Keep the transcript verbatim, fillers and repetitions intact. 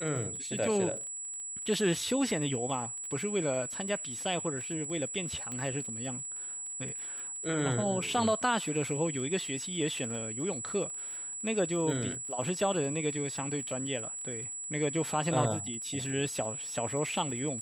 嗯，是的，是的，就是休闲的游嘛，不是为了参加比赛或者是为了变强还是怎么样。对，然后上到大学的时候，有一个学期也选了游泳课，那个就比老师教的那个就相对专业了。对，那个就发现到自己其实小小时候上的游泳